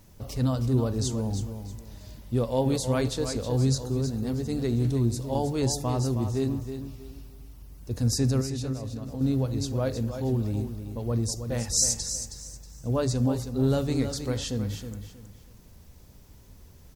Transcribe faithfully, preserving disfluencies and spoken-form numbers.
cannot do what is wrong. You're always righteous, you're always good, and everything that you do is always, Father, within the consideration of not only what is right and holy, but what is best. And what is your most loving expression